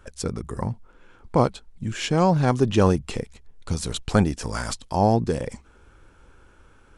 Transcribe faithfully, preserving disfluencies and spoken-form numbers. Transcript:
said the girl. "But you shall have the jelly cake, because there's plenty to last all day."